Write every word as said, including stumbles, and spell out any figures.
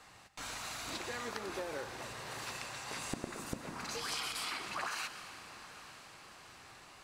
Make everything better.